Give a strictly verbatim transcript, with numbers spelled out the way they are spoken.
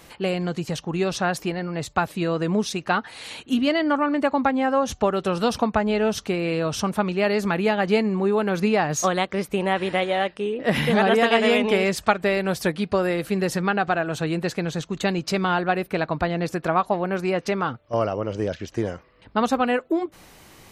leen noticias curiosas, tienen un espacio de música y vienen normalmente acompañados por otros dos compañeros que os son familiares. María Gallén, muy buenos días. Hola Cristina, bien hallada aquí. María Gallén, que es parte de nuestro equipo de fin de semana para los oyentes que nos escuchan, y Chema Álvarez, que la acompaña en este trabajo. Buenos días, Chema. Hola, buenos días, Cristina. Vamos a poner un